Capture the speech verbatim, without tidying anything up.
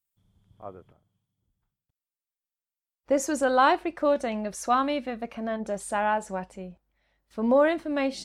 This was a live recording of Swami Vivekananda Saraswati. For more information